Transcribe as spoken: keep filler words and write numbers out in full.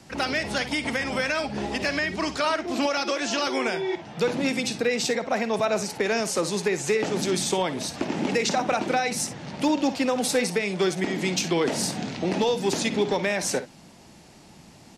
Apartamentos aqui que vem no verão e também pro claro pros moradores de Laguna. dois mil e vinte e três chega para renovar as esperanças, os desejos e os sonhos e deixar para trás tudo o que não nos fez bem em dois mil e vinte e dois. Um novo ciclo começa.